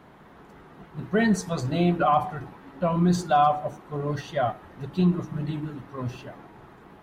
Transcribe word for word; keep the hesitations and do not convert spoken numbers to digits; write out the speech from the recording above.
The prince was named after Tomislav of Croatia, the king of medieval Croatia.